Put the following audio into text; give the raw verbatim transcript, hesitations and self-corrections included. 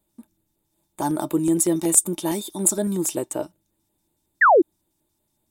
Dann abonnieren Sie am besten gleich unseren Newsletter.